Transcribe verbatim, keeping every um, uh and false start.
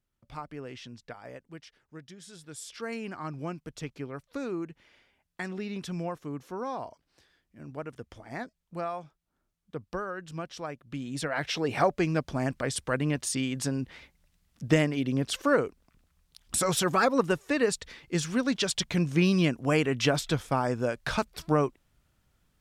a population's diet, which reduces the strain on one particular food and leading to more food for all. And what of the plant? Well, the birds, much like bees, are actually helping the plant by spreading its seeds and then eating its fruit. So survival of the fittest is really just a convenient way to justify the cutthroat